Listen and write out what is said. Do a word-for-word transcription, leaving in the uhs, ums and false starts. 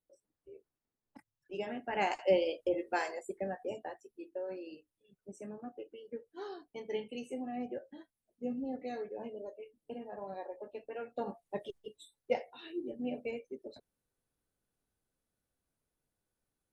Dígame para eh, el baño, así que Matías estaba chiquito y me decía, mamá, pipí, yo ¡oh! Entré en crisis una vez, yo, ¡oh! Dios mío, ¿qué hago? Yo, ay, ¿verdad que eres varón? Agarré cualquier pero toma, aquí, ya, ay, Dios mío, qué éxito.